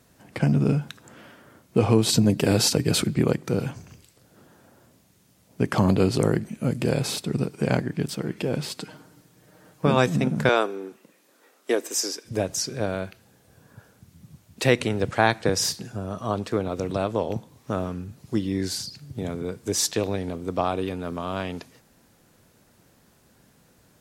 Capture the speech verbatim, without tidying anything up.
kind of the the host and the guest, I guess, would be like the the khandas are a, a guest, or the, the aggregates are a guest. Well, I think um, you know this is that's uh, taking the practice uh, onto another level. Um, we use you know the, the stilling of the body and the mind